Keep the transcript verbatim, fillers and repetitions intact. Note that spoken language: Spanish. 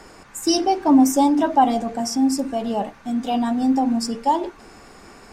Sirve como centro para educación superior, entrenamiento musical